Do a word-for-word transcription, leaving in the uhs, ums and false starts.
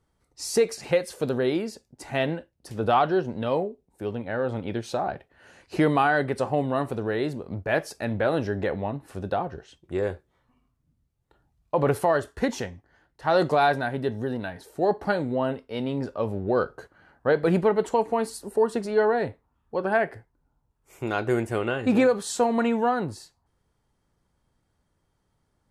Six hits for the Rays, ten to the Dodgers. No fielding errors on either side. Kiermaier gets a home run for the Rays, but Betts and Bellinger get one for the Dodgers. Yeah. Oh, but as far as pitching, Tyler Glasnow, he did really nice. four point one innings of work, right? But he put up a twelve point four six E R A. What the heck? Not doing so nice. He gave up so many runs.